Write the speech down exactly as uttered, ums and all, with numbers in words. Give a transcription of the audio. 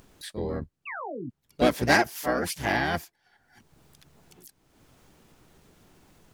score. But for that first half,